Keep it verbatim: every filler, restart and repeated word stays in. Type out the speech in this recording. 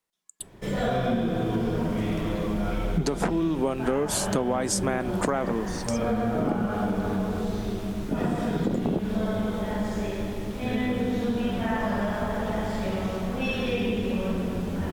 The fool wanders, the wise man travels.